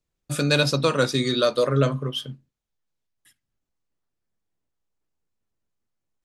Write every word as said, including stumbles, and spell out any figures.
defender a esa torre, así que la torre es la mejor opción.